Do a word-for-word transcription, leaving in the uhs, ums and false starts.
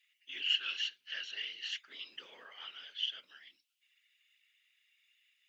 useless as a screen door on a submarine.